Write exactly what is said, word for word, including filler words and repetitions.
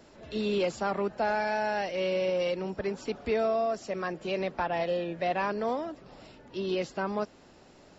Y esa ruta eh, en un principio se mantiene para el verano y estamos